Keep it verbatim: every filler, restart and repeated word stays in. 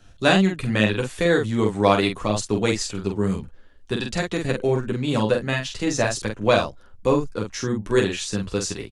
Lanyard commanded a fair view of Roddy across the waist of the room. The detective had ordered a meal that matched his aspect well, both of true British simplicity.